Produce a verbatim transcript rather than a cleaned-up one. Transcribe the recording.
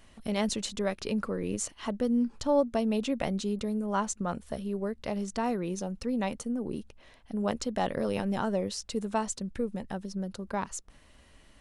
in answer to direct inquiries, had been told by Major Benji during the last month that he worked at his diaries on three nights in the week and went to bed early on the others, to the vast improvement of his mental grasp.